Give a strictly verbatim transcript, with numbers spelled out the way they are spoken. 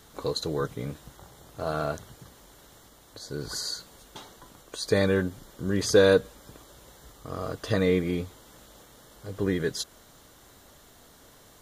close to working. Uh, this is standard reset, uh, ten eighty. I believe it's